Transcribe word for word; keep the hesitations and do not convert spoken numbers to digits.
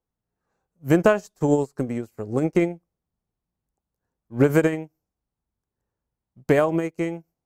Vintage tools can be used for linking, riveting, bail making,